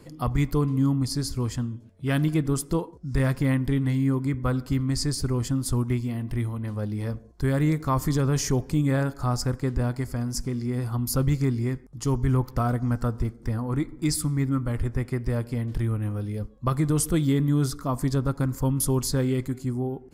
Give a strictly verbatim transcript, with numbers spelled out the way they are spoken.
अभी तो new Mrs रोशन, यानी कि दोस्तों दया की एंट्री नहीं होगी बल्कि मिसेस रोशन सोढी की एंट्री होने वाली है। तो यार ये काफ़ी ज़्यादा शॉकिंग है, खास करके दया के फैंस के लिए, हम सभी के लिए जो भी लोग तारक मेहता देखते हैं और इस उम्मीद में बैठे थे कि दया की एंट्री होने वाली है। बाकी दोस्तों ये न्यूज़ काफ़ी ज़्यादा कंफर्म सोर्स से आई है क्योंकि वो